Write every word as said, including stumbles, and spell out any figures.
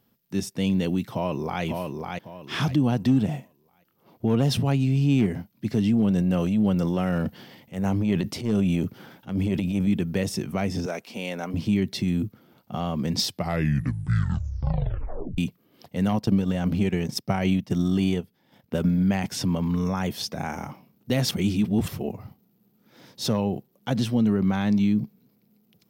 this thing that we call life. Call life. How do I do that? Well, that's why you're here, because you want to know, you want to learn, and I'm here to tell you. I'm here to give you the best advice as I can. I'm here to um, inspire you to be, and ultimately, I'm here to inspire you to live the maximum lifestyle. That's what he was for. So I just want to remind you